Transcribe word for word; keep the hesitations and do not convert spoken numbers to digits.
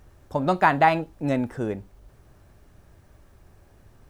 ผมต้องการได้เงินคืน